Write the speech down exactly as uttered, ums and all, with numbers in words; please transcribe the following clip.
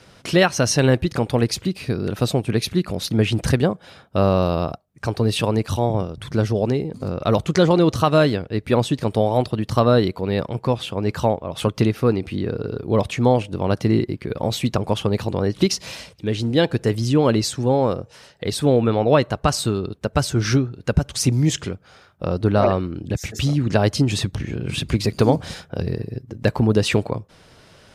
clair, c'est assez limpide quand on l'explique. De la façon dont tu l'expliques, on s'imagine très bien. Euh, quand on est sur un écran euh, toute la journée, euh, alors toute la journée au travail, et puis ensuite quand on rentre du travail et qu'on est encore sur un écran, alors sur le téléphone, et puis euh, ou alors tu manges devant la télé et que ensuite encore sur un écran devant Netflix, t'imagines bien que ta vision elle est souvent, euh, elle est souvent au même endroit et t'as pas ce, t'as pas ce jeu, t'as pas tous ces muscles euh, de la, ouais, de la pupille ou de la rétine, je sais plus, je sais plus exactement, euh, d'accommodation quoi.